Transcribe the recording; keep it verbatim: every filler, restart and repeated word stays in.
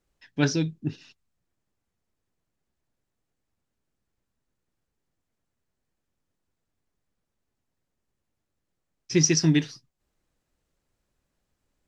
Pues eh, sí, sí, es un virus.